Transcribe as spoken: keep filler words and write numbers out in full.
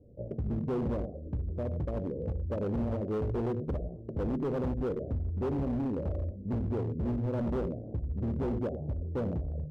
D J Pat Pablo, Carolina Lago Electra, Felipe Valenzuela, Daniel Miller, D J Luis Morandona, D J Jazz, Thomas.